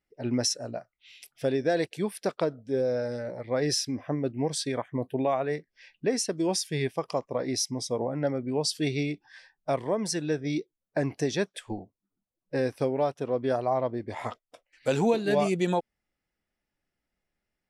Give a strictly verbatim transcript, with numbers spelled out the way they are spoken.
المسألة. فلذلك يفتقد الرئيس محمد مرسي رحمة الله عليه ليس بوصفه فقط رئيس مصر، وإنما بوصفه الرمز الذي أنتجته ثورات الربيع العربي بحق، بل هو الذي و... بمو...